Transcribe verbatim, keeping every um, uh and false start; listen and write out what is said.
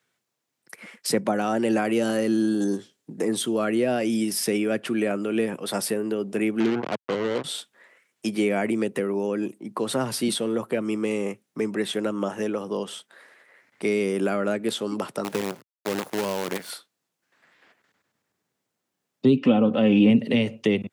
se paraba en el área del, en su área y se iba chuleándole, o sea, haciendo dribbling a todos y llegar y meter gol y cosas así son los que a mí me, me impresionan más de los dos, que la verdad que son bastante buenos jugadores. Sí, claro, ahí en, este,